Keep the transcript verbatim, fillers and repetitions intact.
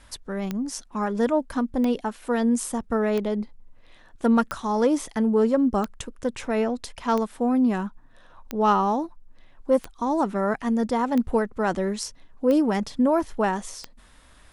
Springs, our little company of friends separated. The Macaulays and William Buck took the trail to California, while, with Oliver and the Davenport brothers, we went northwest.